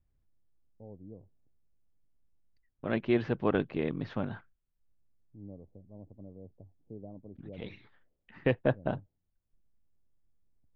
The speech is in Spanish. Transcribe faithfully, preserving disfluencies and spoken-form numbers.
Oh, Dios. Bueno, hay que irse por el que me suena. No lo sé. Vamos a ponerle esta. Ciudadano policía dos. Ok. Bueno,